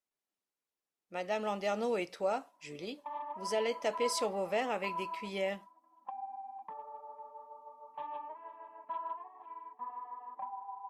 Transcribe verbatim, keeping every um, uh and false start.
Madame Landernau et toi, Julie, vous allez taper sur vos verres avec des cuillers.